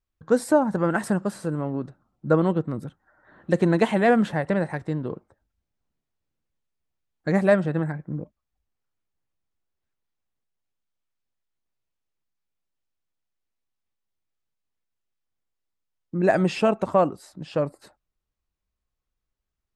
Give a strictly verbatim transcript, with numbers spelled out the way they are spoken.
القصه هتبقى من احسن القصص اللي موجوده، ده من وجهه نظري. لكن نجاح اللعبه مش هيعتمد على الحاجتين دول. نجاح اللعبه مش هيعتمد على الحاجتين دول. لا مش شرط خالص، مش شرط.